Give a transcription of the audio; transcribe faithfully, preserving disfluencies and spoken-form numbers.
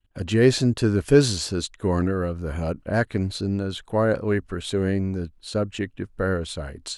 Adjacent to the physicist corner of the hut, Atkinson is quietly pursuing the subject of parasites.